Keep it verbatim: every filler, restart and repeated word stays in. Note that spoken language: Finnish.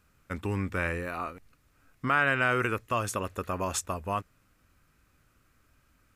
tuntee ja mä en enää yritä taistella tätä vastaan, vaan